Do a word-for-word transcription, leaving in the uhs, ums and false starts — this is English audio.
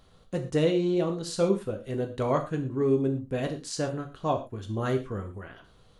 A day on the sofa in a darkened room in bed at seven o'clock was my program.